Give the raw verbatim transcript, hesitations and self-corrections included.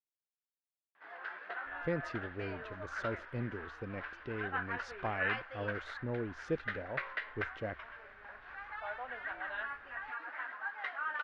Fancy the rage of the South Enders the next day when they spied our snowy citadel with Jack